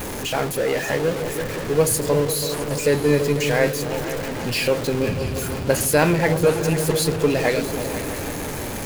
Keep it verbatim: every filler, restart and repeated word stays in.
مش عارف في اي حاجة وبس خلاص هتلاقي الدنيا تمشي عادي. مش شرط إن- بس اهم حاجة دلوقتي انت تفصل كل حاجة.